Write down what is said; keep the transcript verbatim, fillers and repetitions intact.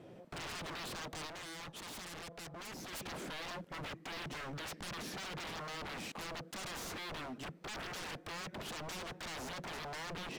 Programação para amanhã, só será votado na sexta-feira o repúdio das terceiras emendas. Quando terceira de poucos repetidos, são mais de trezentas emendas,